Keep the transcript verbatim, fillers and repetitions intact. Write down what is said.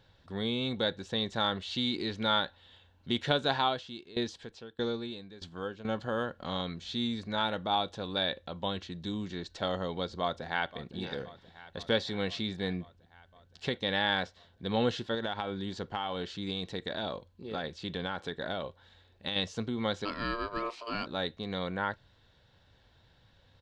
agreeing, but at the same time, she is not, because of how she is particularly in this version of her, um, she's not about to let a bunch of dudes just tell her what's about to happen either, especially when she's been kicking ass. The moment she figured out how to use her power, she didn't take a L. Yeah. Like, she did not take a L. And some people might say, like, you know, not